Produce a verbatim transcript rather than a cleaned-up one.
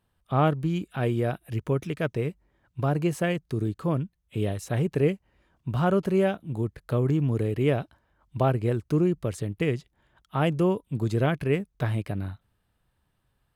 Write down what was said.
R B I ᱟᱜ report ᱞᱮᱠᱟᱛᱮ, ᱵᱟᱨᱜᱮᱥᱟᱭ ᱛᱩᱨᱩᱭ ᱠᱷᱚᱱ ᱮᱭᱟᱭ ᱥᱟᱹᱦᱤᱛ ᱨᱮ ᱵᱷᱟᱨᱚᱛ ᱨᱮᱭᱟᱜ ᱜᱩᱴ ᱠᱟᱹᱣᱰᱤ ᱢᱩᱨᱟᱹᱭ ᱨᱮᱭᱟᱜ ᱵᱟᱨᱜᱮᱞ ᱛᱩᱨᱩᱭ ᱯᱟᱨᱥᱮᱱᱴᱮᱡᱽ ᱟᱭ ᱫᱚ ᱜᱩᱡᱨᱟᱴ ᱨᱮ ᱛᱟᱦᱮᱸ ᱠᱟᱱᱟ ᱾